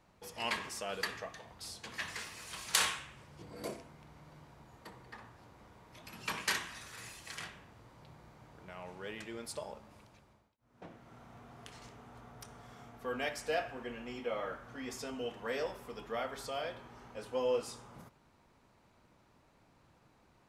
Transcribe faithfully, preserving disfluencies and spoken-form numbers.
onto the side of the truck box. We're now ready to install it. For our next step, we're going to need our pre-assembled rail for the driver's side, as well as